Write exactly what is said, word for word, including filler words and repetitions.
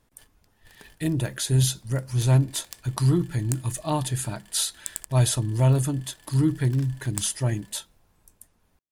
Indexes represent a grouping of artifacts by some relevant grouping constraint.